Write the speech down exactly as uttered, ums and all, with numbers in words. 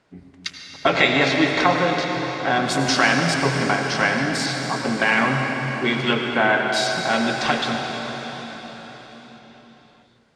Okay, yes, we've covered um, some trends, talking about trends up and down. We've looked at um, the types of